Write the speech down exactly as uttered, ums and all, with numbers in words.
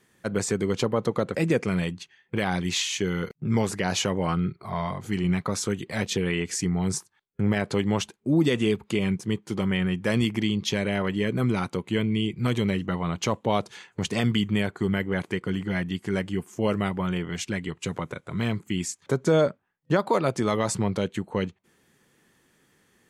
Átbeszéltük a csapatokat, egyetlen egy reális mozgása van a Phillynek az, hogy elcseréljék Simmons-t, mert hogy most úgy egyébként, mit tudom én, egy Danny Green csere, vagy ilyen nem látok jönni, nagyon egyben van a csapat, most Embiid nélkül megverték a liga egyik legjobb formában lévő és legjobb csapatát, a Memphis. Tehát uh, gyakorlatilag azt mondhatjuk, hogy